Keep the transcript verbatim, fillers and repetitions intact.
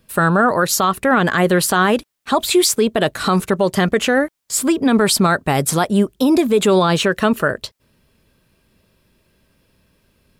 Firmer or softer on either side? Helps you sleep at a comfortable temperature? Sleep Number smart beds let you individualize your comfort.